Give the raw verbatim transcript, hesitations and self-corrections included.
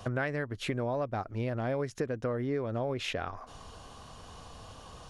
I'm neither, but you know all about me, and I always did adore you and always shall.